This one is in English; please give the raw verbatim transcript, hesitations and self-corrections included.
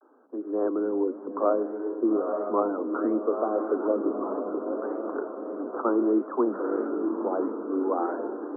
Examiner was surprised to see a smile creep about the rugged features of the painter, a kindly twinkle in his bright blue eyes.